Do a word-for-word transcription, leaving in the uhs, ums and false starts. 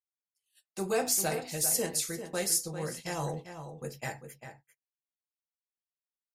The website has since replaced the word hell with heck.